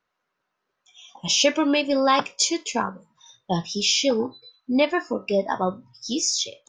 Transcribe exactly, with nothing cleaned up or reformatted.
A shepherd may like to travel, but he should never forget about his sheep.